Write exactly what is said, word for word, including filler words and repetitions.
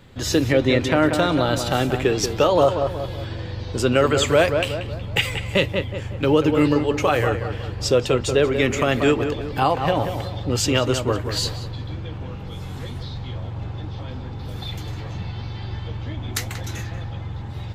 Just sitting here the entire time last time because Bella is a nervous wreck. No other groomer will try her. So I told her today we're going to try and do it without help. Let's see how this works.